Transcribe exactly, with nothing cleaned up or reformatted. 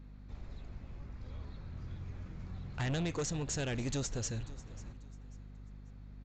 అయినా మీకోసం ఒకసారి అడిగి చూస్తా సార్.